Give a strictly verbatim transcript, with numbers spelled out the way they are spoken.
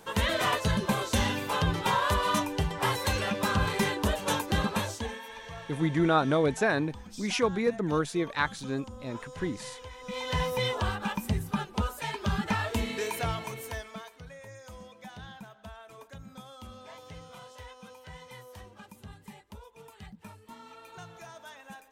If we do not know its end, we shall be at the mercy of accident and caprice.